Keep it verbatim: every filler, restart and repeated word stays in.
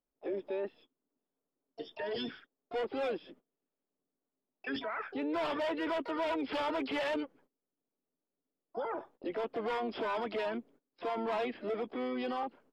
Who's this? It's Dave. What's this? Who's that? You know, mate, you got the wrong Tom again. What? You got the wrong Tom again. Tom Wright, Liverpool, you're not.